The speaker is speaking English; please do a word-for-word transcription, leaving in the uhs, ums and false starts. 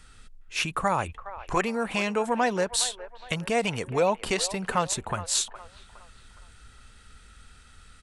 she cried, putting her hand over my lips and getting it well kissed in consequence.